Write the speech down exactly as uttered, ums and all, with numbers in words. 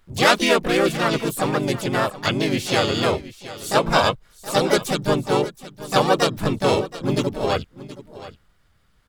జాతీయ ప్రయోజనాలకు సంబంధించిన అన్ని విషయాలలో సభ సంగచ్చధ్వంతో సమతధ్వంతో ముందుకు పోవాలి.